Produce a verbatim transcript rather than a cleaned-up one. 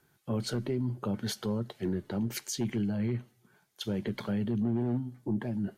Außerdem gab es dort eine Dampfziegelei, zwei Getreidemühlen und ein